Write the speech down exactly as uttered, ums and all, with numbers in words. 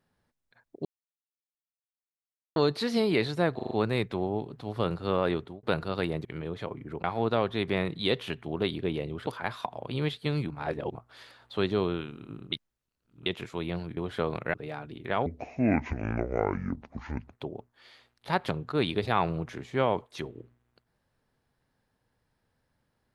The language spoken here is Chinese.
我之前也是在国内读读本科，有读本科和研究，没有小语种，然后到这边也只读了一个研究生，还好，因为是英语嘛教嘛，所以就也只说英语优生然后的压力，然后课程的话也不是多，它整个一个项目只需要九